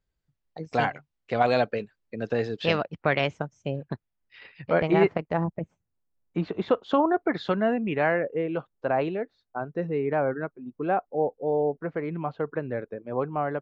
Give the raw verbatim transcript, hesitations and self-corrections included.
al Claro, cine. que valga la pena, que no te Que decepcione. va- y por eso, sí, que Bueno, tenga y efectos especiales. ¿Y, so- y so- sos una persona de mirar eh, los trailers antes de ir a ver una película o, o preferís nomás sorprenderte? Me voy nomás a ver la